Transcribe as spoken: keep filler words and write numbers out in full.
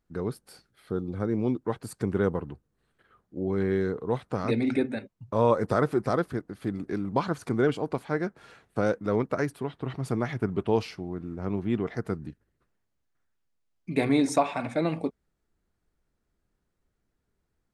اتجوزت في الهانيمون، رحت اسكندريه برضو، ورحت قعدت. جميل جدا. اه انت عارف، انت عارف في ال- البحر في اسكندريه مش الطف حاجه. فلو انت عايز تروح، تروح مثلا ناحيه البطاش والهانوفيل والحتت دي. جميل، صح. انا فعلا كنت